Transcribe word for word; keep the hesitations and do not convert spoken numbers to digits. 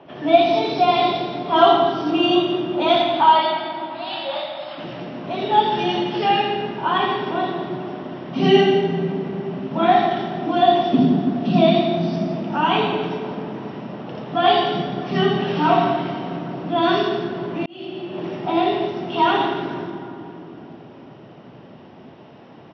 Missus N helps me if I need it. In the future, I want to work with kids. I like to help them read and count.